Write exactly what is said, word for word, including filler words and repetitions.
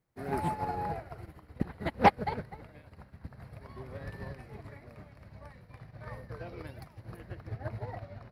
Seven minutes.